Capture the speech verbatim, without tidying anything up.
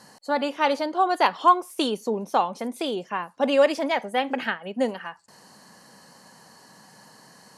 สวัสดีค่ะดิฉันโทรมาจากห้องสี่ศูนย์สองชั้นสี่ค่ะพอดีว่าดิฉันอยากจะแจ้งปัญหานิดนึงค่ะ